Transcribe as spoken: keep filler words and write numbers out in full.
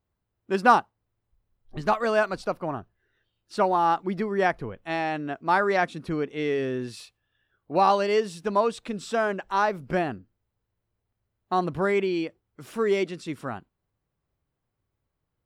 There's not. There's not really that much stuff going on. So uh, we do react to it. And my reaction to it is, while it is the most concerned I've been on the Brady free agency front,